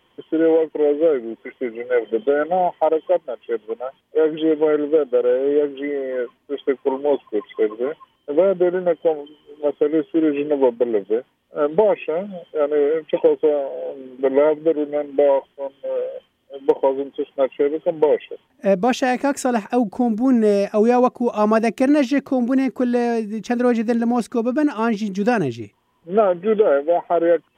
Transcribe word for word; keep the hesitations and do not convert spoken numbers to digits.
Syryjak Razaj, przyszedł w D B, no, harakat na czerwona. Jak żyje Bajlwedare, jak żyje jeszcze Kulmosku czerwony. Ve derine kom mesele sürecini belirledi. Başa yani çok olsa belirlediğinden bakın بخوازم تشنا شبكة باشا. باشا أكاك صالح أو كومبون أو يا وكو أما ذكرنا جي كومبون كل چند روز دن لموسكو ببن آنجي جدا نجي. نه جدا و هر یک